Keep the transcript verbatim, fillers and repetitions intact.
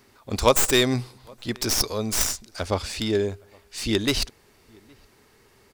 Und trotzdem gibt es uns einfach viel, viel Licht.